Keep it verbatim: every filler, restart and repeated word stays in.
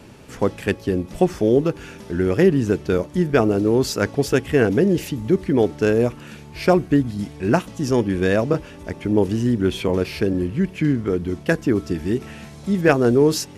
Foi chrétienne profonde, le réalisateur Yves Bernanos a consacré un magnifique documentaire, Charles Péguy, l'artisan du verbe, actuellement visible sur la chaîne YouTube de K T O T V. Yves Bernanos